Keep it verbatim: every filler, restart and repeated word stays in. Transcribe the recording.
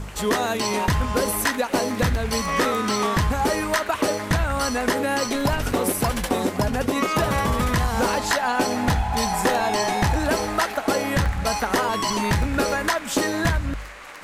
شوية بس دي عندنا بالدنيا، أيوة بحبها وأنا من أجلها خصمت البنات التانية، بعشقها إنك تتزاري لما تعيط بتعادني، ما بنامش إلا